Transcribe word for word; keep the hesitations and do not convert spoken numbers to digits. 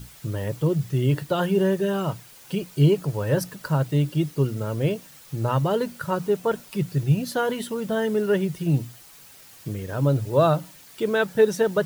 मैं तो देखता ही रह गया कि एक वयस्क खाते की तुलना में नाबालिग खाते पर कितनी सारी सुविधाएं मिल रही थीं। मेरा मन हुआ कि मैं फिर से